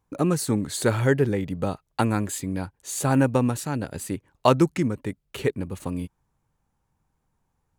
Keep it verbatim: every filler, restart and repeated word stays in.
ꯑꯃꯁꯨꯡ ꯁꯍꯔꯗ ꯂꯩꯔꯤꯕ ꯑꯉꯥꯡꯁꯤꯡꯅ ꯁꯥꯟꯅꯕ ꯃꯁꯥꯟꯅ ꯑꯁꯤ ꯑꯗꯨꯛꯀꯤ ꯃꯇꯤꯛ ꯈꯦꯠꯅꯕ ꯐꯪꯉꯤ꯫